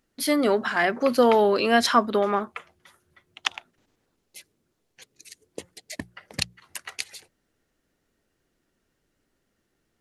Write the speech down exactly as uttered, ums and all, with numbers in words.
煎牛排步骤应该差不多吗？